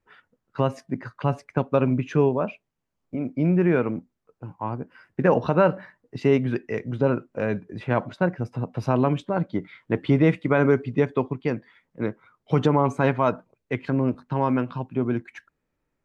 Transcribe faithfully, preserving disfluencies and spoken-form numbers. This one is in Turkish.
Klasik klasik kitapların birçoğu var. İn, indiriyorum abi. Bir de o kadar şey güzel, e, güzel e, şey yapmışlar ki tas- tasarlamışlar ki yani P D F gibi, hani böyle P D F'de okurken yani kocaman sayfa ekranın tamamen kaplıyor, böyle küçük